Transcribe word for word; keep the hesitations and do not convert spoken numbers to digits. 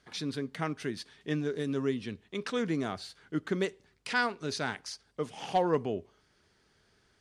factions and countries in the, in the region, including us, who commit countless acts of horrible